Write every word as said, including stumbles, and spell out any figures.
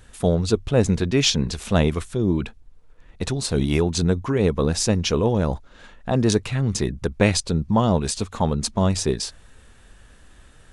forms a pleasant addition to flavor food. It also yields an agreeable essential oil, and is accounted the best and mildest of common spices.